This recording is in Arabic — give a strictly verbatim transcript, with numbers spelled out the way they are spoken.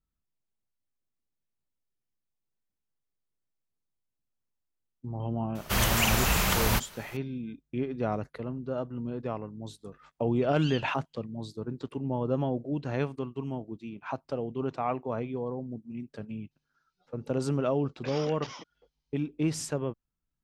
ما هو مع- ما هو معلش، هو مستحيل يقضي على الكلام ده قبل ما يقضي على المصدر او يقلل حتى المصدر. انت طول ما هو ده موجود هيفضل دول موجودين، حتى لو دول اتعالجوا هيجي وراهم مدمنين تانيين. فانت لازم الاول تدور ايه ايه السبب.